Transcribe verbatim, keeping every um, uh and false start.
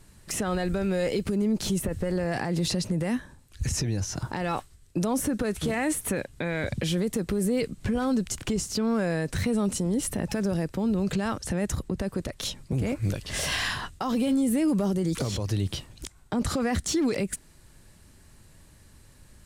C'est un album éponyme qui s'appelle Alyosha Schneider. C'est bien ça. Alors, dans ce podcast, euh, je vais te poser plein de petites questions euh, très intimistes. À toi de répondre. Donc là, ça va être au tac au tac. Okay ? Mmh, d'accord. Organisé ou bordélique ? Oh, bordélique. Introverti ou ex...